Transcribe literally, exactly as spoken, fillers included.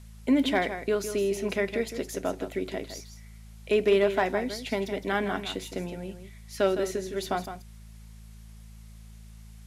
In the chart, you'll see some characteristics about the three types. A beta fibers transmit non-noxious stimuli, so this is responsible